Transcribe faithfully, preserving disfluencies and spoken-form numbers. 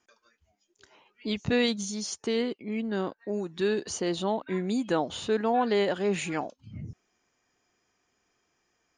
Il peut exister une ou deux saisons humides selon les régions.